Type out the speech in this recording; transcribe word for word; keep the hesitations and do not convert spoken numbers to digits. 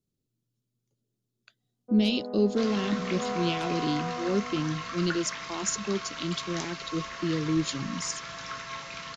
May overlap with reality warping when it is possible to interact with the illusions.